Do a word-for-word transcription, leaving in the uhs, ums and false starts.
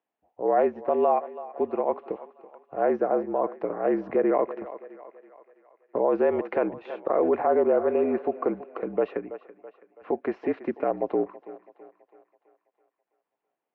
هو عايز يطلع قدرة أكتر، عايز عزم أكتر، عايز جري أكتر. هو زي متكلبش، فأول حاجة بيعملها إيه؟ يفك الكلبشة دي، يفك السيفتي بتاع الموتور.